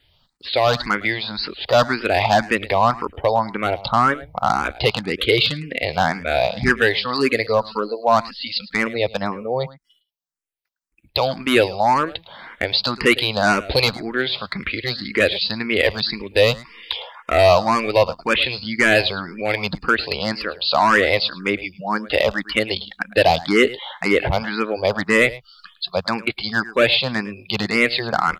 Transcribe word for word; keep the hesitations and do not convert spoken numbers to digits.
Sorry to my viewers and subscribers that I have been gone for a prolonged amount of time. Uh, I've taken vacation, and I'm uh, here very shortly. Going to go up for a little while to see some family up in Illinois. Don't be alarmed. I'm still taking uh, plenty of orders for computers that you guys are sending me every single day, uh, along with all the questions that you guys are wanting me to personally answer. I'm sorry, I answer maybe one to every ten that, that I get. I get hundreds of them every day. So if I don't get to your question and get it answered, I'm